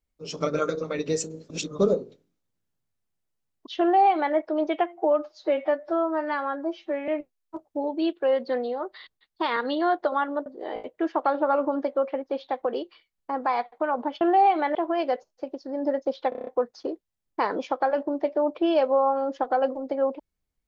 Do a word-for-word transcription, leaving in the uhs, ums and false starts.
সকালবেলা ওটা কোনো মেডিটেশন শুরু করো? আসলে মানে তুমি যেটা করছো এটা তো মানে আমাদের শরীরের জন্য খুবই প্রয়োজনীয়। হ্যাঁ, আমিও তোমার মতো একটু সকাল সকাল ঘুম থেকে ওঠার চেষ্টা করি। আহ, বা এখন অভ্যাস হলে মানে এটা হয়ে গেছে, কিছুদিন ধরে চেষ্টা করছি। হ্যাঁ, আমি সকালে ঘুম থেকে উঠি এবং সকালে ঘুম থেকে উঠে